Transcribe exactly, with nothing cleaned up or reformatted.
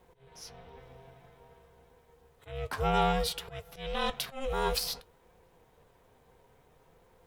Enclosed within a tomb of stone.